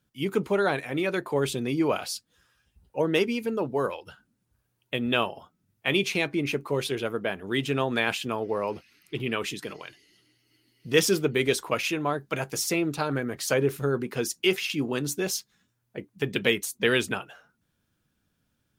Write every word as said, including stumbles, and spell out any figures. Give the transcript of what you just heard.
You could put her on any other course in the U S or maybe even the world. And no, any championship course there's ever been, regional, national, world, and you know she's going to win. This is the biggest question mark, but at the same time, I'm excited for her because if she wins this, like the debates, there is none.